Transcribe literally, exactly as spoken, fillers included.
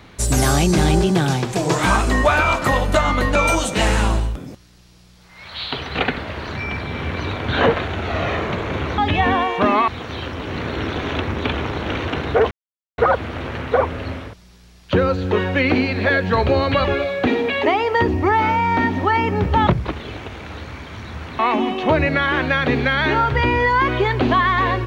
nine ninety-nine. For hot and wild, call Domino's now. Oh yeah. Just for speed, had your warm up. Famous brands waiting for. Um, twenty-nine ninety-nine. You'll be looking fine.